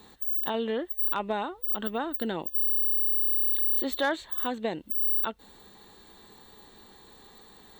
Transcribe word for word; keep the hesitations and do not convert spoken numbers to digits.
elder आबा अथवा गोनाव sister's husband